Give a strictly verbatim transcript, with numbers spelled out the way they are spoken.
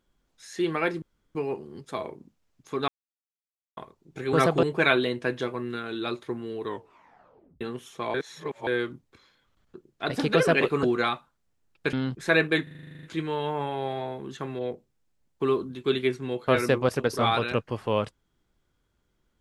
Sì, magari tipo, non so, fo- no, no, perché una Cosa pot- comunque rallenta già con l'altro muro. Io non so, adesso eh, a eh, che Zendaya cosa magari po- con Ura per- mm, sarebbe il primo, diciamo, quello di quelli che Smoke forse avrebbe potuto potrebbe essere un po' curare. troppo forte.